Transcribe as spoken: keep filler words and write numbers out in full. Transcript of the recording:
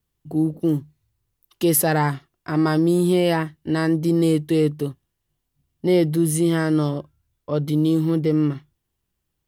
nke ukwuu kesara amamihe ya na ndị na-eto eto, na-eduzi ha n'ọdịnihu dị mma.